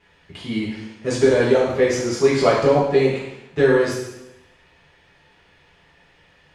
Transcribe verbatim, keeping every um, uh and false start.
He has been a young face of this league, so I don't think there is